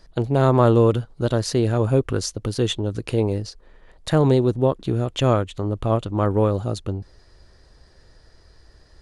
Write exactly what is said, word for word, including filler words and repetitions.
And now, my lord, that I see how hopeless the position of the king is, tell me with what you are charged on the part of my royal husband."